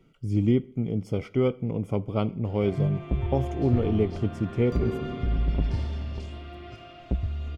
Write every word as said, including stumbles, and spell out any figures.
Sie lebten in zerstörten und verbrannten Häusern, oft ohne Elektrizität und